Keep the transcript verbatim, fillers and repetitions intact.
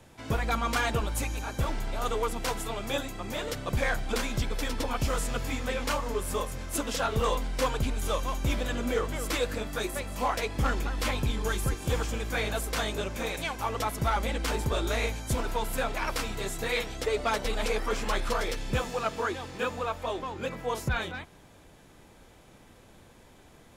But I got my mind on a ticket, I do. In other words, I'm focused on a milli, a milli, a paraplegic. You can feel me, put my trust in the feet, let them know the results. Took a shot of love, throw my kidneys up, even in the mirror, still couldn't face it. Heartache permanent, can't erase it. Living really fast, that's a thing of the past. All about surviving any place but lad. twenty-four seven, gotta feed that stad. Day by day, now head first you might crash. Never will I break, never will I fold. Looking for a sign.